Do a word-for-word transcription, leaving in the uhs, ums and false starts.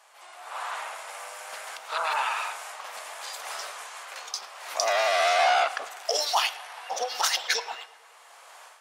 Uh, oh my, oh my God.